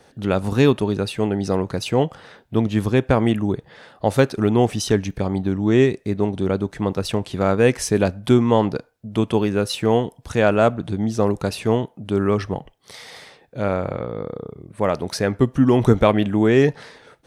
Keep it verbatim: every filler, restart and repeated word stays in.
de la vraie autorisation de mise en location, donc du vrai permis de louer. En fait, le nom officiel du permis de louer et donc de la documentation qui va avec, c'est la demande d'autorisation préalable de mise en location de logement. Euh, voilà, donc c'est un peu plus long qu'un permis de louer.